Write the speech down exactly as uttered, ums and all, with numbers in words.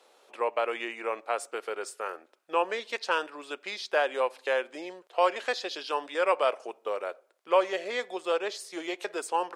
را برای ایران پس بفرستند. نامه‌ای که چند روز پیش دریافت کردیم تاریخ ششم ژانویه را بر خود دارد. لایحه گزارش سی و یکم دسامبر